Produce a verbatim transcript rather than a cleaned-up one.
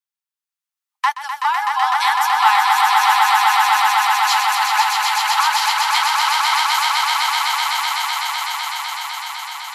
At the Firewall Antivirus team, choose the recommended option and